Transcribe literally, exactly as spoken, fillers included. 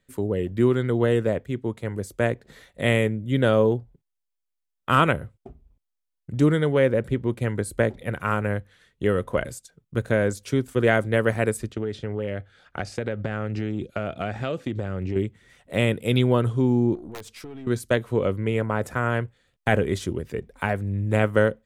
way. Do it in a way that people can respect and, you know, honor. Do it in a way that people can respect and honor your request. Because truthfully, I've never had a situation where I set a boundary, uh, a healthy boundary, and anyone who was truly respectful of me and my time had an issue with it. I've never,